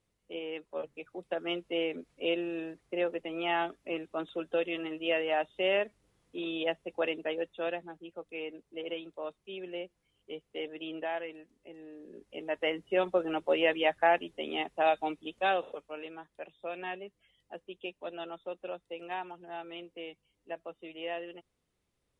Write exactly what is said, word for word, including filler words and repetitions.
eh, porque justamente él creo que tenía el consultorio en el día de ayer y hace cuarenta y ocho horas nos dijo que le era imposible este, brindar el, el, el atención porque no podía viajar y tenía estaba complicado por problemas personales. Así que cuando nosotros tengamos nuevamente la posibilidad de una